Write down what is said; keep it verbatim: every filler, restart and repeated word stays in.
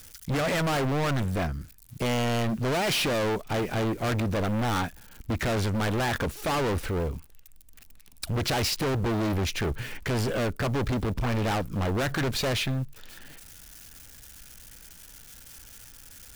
you know, am I one of them? And the last show, I, I argued that I'm not because of my lack of follow-through, which I still believe is true. Because a couple of people pointed out my record obsession.